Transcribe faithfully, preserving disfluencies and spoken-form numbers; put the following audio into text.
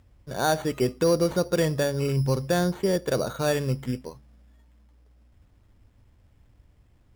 hace que todos aprendan la importancia de trabajar en equipo.